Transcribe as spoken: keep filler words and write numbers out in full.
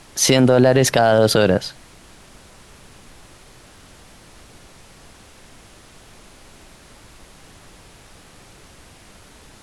cien dólares cada dos horas.